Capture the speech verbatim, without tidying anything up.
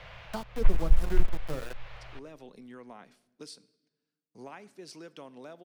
After the one hundred first level in your life. Listen, life is lived on level